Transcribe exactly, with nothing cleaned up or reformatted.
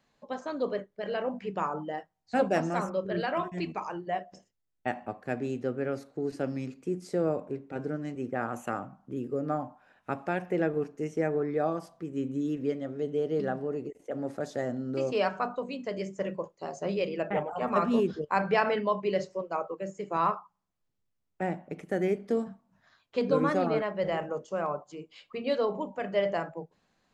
sto passando per, per la rompipalle. Sto Vabbè, ma passando per la scusami. rompipalle. Eh, ho capito, però scusami, il tizio, il padrone di casa, dico no, a parte la cortesia con gli ospiti, di vieni a vedere i Mm. lavori che stiamo Sì, sì, facendo. ha fatto finta di essere cortese. Ieri Eh, l'abbiamo ho chiamato, capito. abbiamo il mobile sfondato. Che si fa? Eh, e che ti ha detto? Che Lo domani viene a risolve? vederlo, cioè oggi. Quindi io devo pur perdere tempo